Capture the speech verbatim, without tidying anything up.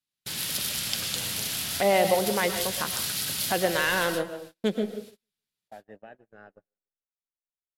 É bom demais descansar. Fazer nada. Fazer vários nada.